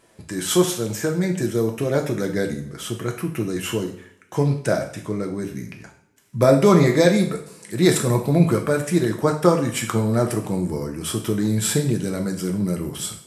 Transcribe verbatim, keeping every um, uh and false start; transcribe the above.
sostanzialmente esautorato da Garib, soprattutto dai suoi contatti con la guerriglia. Baldoni e Garib riescono comunque a partire il quattordici con un altro convoglio, sotto le insegne della Mezzaluna Rossa.